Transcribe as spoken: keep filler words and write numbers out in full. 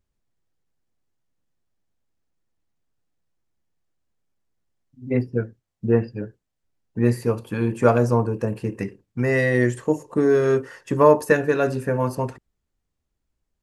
Bien sûr, bien sûr. Bien sûr, tu, tu as raison de t'inquiéter. Mais je trouve que tu vas observer la différence entre